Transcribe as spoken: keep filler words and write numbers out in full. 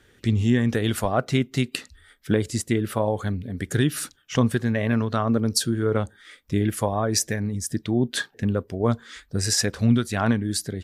bin hier in der L V A tätig. Vielleicht ist die L V A auch ein, ein Begriff schon für den einen oder anderen Zuhörer. Die L V A ist ein Institut, ein Labor, das es seit hundert Jahren in Österreich